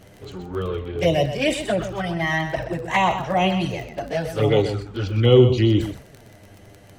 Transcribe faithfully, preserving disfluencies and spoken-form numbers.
It's really good. An additional twenty-nine, but without draining it. But there's, okay, so there's no juice.